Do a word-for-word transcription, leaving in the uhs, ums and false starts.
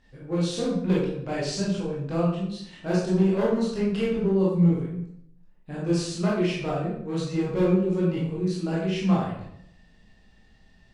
was so blighted by sensual indulgence as to be almost incapable of moving, and this sluggish body was the abode of an equally sluggish mind.